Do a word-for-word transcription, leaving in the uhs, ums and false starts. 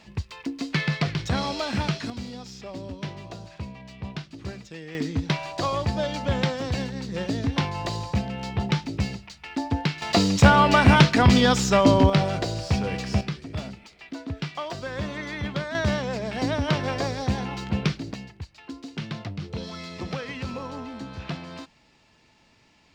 Tell me how come you're so pretty, oh baby. Tell me how come you're so sexy, oh baby. The way you move